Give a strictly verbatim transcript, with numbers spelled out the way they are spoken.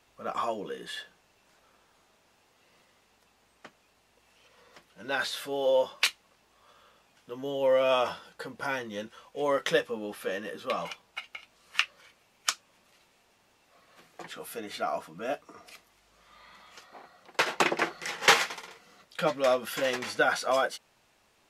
where that hole is. And that's for the more uh, companion, or a clipper will fit in it as well. Just got to finish that off a bit. A couple of other things. That's oh, actually,